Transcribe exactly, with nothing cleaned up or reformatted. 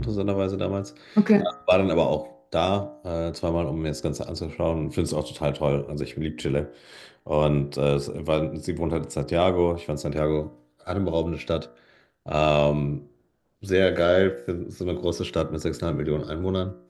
interessanterweise damals. Okay. War dann aber auch da äh, zweimal, um mir das Ganze anzuschauen. Und finde es auch total toll. Also ich liebe Chile. Und äh, es war, sie wohnt halt in Santiago. Ich fand Santiago atemberaubende Stadt. Ähm, Sehr geil für so eine große Stadt mit sechs Komma fünf Millionen Einwohnern.